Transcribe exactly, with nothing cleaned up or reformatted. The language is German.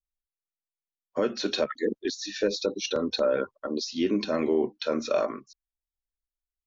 Heutzutage ist sie fester Bestandteil eines jeden Tango-Tanzabends.